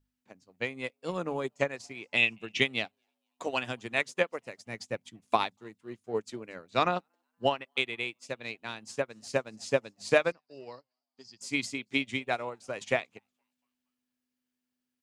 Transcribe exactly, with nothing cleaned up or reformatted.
Pennsylvania, Illinois, Tennessee, and Virginia. Call one eight hundred next step or text next step to five three three four two in Arizona, one eight eight eight, seven eight nine, seven seven seven seven, or visit c c p g dot org slash chat.